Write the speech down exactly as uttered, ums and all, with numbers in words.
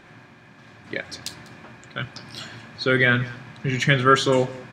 yet. Okay. So again, here's your transversal